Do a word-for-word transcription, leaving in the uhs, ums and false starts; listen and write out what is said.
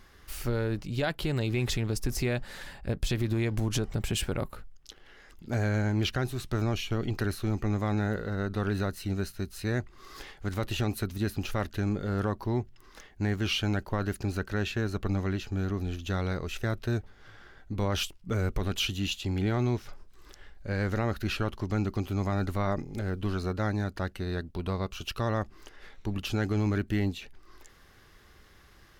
W jakie największe inwestycje przewiduje budżet na przyszły rok? E, mieszkańców z pewnością interesują planowane e, do realizacji inwestycje. W dwa tysiące dwudziestym czwartym roku najwyższe nakłady w tym zakresie zaplanowaliśmy również w dziale oświaty, bo aż e, ponad trzydzieści milionów. E, w ramach tych środków będą kontynuowane dwa e, duże zadania, takie jak budowa przedszkola publicznego numer pięć